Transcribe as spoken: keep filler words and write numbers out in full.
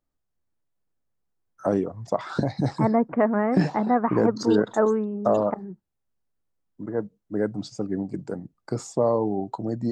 ايوه صح. انا كمان انا بجد. بحبه قوي اه قوي. بجد بجد مسلسل جميل جدا، قصة وكوميديا